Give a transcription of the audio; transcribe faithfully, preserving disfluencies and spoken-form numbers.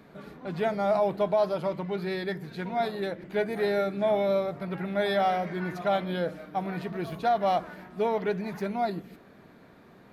Gen autobaza și autobuze electrice noi, clădire nouă pentru primăria din Țcani a municipiului Suceava, două grădinițe noi.